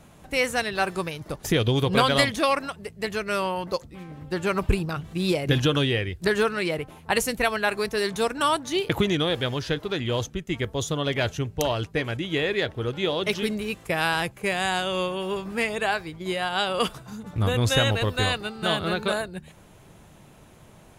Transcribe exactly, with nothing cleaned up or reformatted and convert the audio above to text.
attesa nell'argomento. Sì, ho dovuto prendere non del giorno de, del giorno do, del giorno prima di ieri. Del giorno ieri. Del giorno ieri. Adesso entriamo nell'argomento del giorno oggi. E quindi noi abbiamo scelto degli ospiti che possono legarci un po' al tema di ieri, a quello di oggi. E quindi cacao meravigliao. No, non siamo proprio. No, è una cosa.